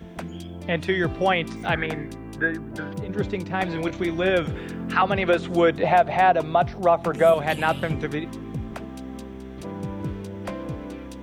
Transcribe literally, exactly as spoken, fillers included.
And to your point, I mean, the, the interesting times in which we live, how many of us would have had a much rougher go had not been to be